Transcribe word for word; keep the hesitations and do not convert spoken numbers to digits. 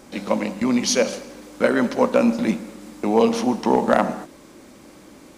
They come in. UNICEF, very importantly, the World Food Program.